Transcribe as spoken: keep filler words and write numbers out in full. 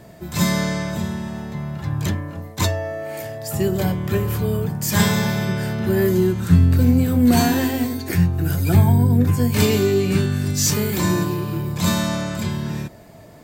Still I pray for a time when you open your mind, and I long to hear you say